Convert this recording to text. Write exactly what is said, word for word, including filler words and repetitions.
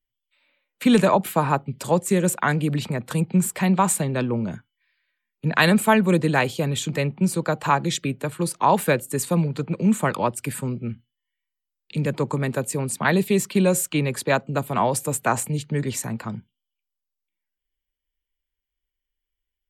Viele der Opfer hatten trotz ihres angeblichen Ertrinkens kein Wasser in der Lunge. In einem Fall wurde die Leiche eines Studenten sogar Tage später flussaufwärts des vermuteten Unfallorts gefunden. In der Dokumentation Smiley Face Killers gehen Experten davon aus, dass das nicht möglich sein kann.